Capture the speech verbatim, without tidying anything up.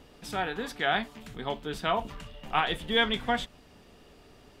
Side of this guy. We hope this helped. Uh, if you do have any questions,